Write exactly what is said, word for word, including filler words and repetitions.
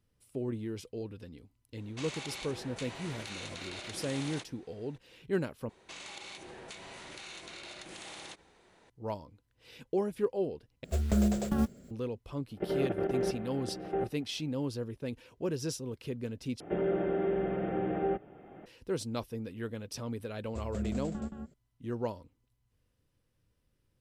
forty years older than you. And you look at this person and think, you have no idea what you're saying. You're too old. You're not from... Wrong. Or if you're old, little punky kid who thinks he knows, who thinks she knows everything, what is this little kid going to teach? There's nothing that you're going to tell me that I don't already know. You're wrong.